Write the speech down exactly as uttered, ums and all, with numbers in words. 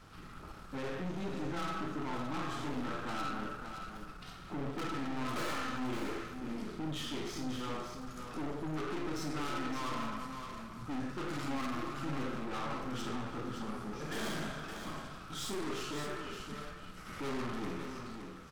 Eh, identificato però il massimo mercato com património inesquecível, com uma capacidade enorme de património imaterial, mas também património funcional. Sobre aspectos, pelo menos.